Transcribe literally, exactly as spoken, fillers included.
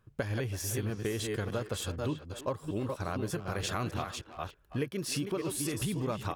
پہلے حصے میں پیش کردہ تشدد اور خون خرابے سے پریشان تھا، لیکن سیکول اس سے بھی برا تھا۔